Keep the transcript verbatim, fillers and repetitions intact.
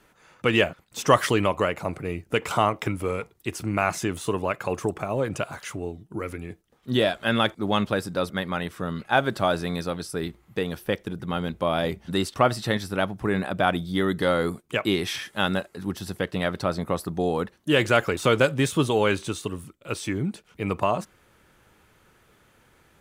But yeah, structurally not great company that can't convert its massive sort of like cultural power into actual revenue. Yeah, and like the one place that does make money from advertising is obviously being affected at the moment by these privacy changes that Apple put in about a year ago-ish, yep. and that, which is affecting advertising across the board. Yeah, exactly. So that this was always just sort of assumed in the past.